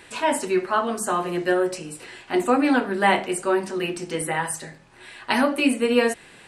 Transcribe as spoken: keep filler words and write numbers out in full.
Test of your problem-solving abilities, and Formula Roulette is going to lead to disaster. I hope these videos